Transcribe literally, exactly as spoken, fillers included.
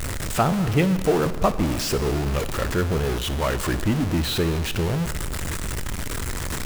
Found him for a puppy, said old Nutcracker when his wife repeated these sayings to him.